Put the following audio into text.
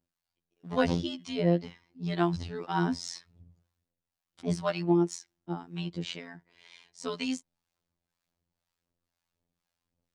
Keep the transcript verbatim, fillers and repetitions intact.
what he did, you know, through us is what he wants uh, me to share. So these